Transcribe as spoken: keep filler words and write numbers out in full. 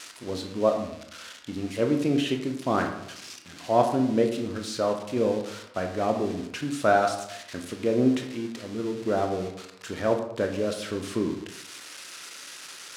was a glutton, eating everything she could find, and often making herself ill by gobbling too fast and forgetting to eat a little gravel to help digest her food.